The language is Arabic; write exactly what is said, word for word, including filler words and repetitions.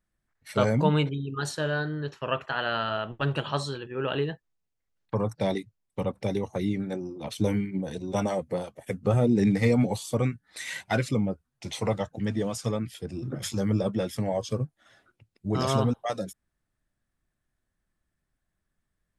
طب فاهم. كوميدي مثلا اتفرجت على بنك الحظ اللي بيقولوا عليه ده؟ اتفرجت عليه. اتفرجت عليه وحقيقي من الافلام اللي انا ب- بحبها، لان هي مؤخرا، عارف لما تتفرج على الكوميديا مثلا في الافلام اللي قبل ألفين وعشرة والافلام اللي اه. بعد